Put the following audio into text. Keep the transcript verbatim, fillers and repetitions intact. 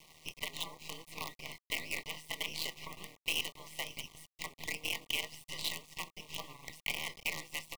You can Whole Foods Market. They're your destination for unbeatable savings, from premium gifts to show-stopping flowers and irresistible